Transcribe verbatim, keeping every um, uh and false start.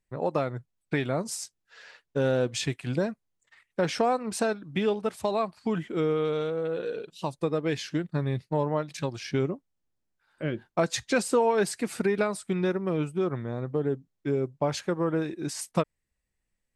O da hani freelance e, bir şekilde. Ya şu an mesela bir yıldır falan full e, haftada beş gün hani normal çalışıyorum. Evet. Açıkçası o eski freelance günlerimi özlüyorum yani böyle e, başka böyle